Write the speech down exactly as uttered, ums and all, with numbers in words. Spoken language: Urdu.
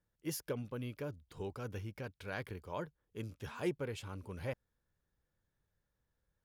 اس کمپنی کا دھوکہ دہی کا ٹریک ریکارڈ انتہائی پریشان کن ہے۔